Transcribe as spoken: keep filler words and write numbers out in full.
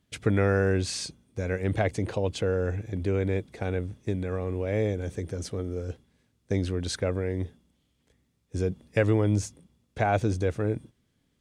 entrepreneurs that are impacting culture and doing it kind of in their own way. And I think that's one of the things we're discovering is that everyone's path is different.